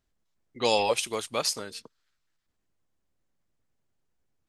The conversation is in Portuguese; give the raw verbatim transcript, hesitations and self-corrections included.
Gosto, gosto bastante.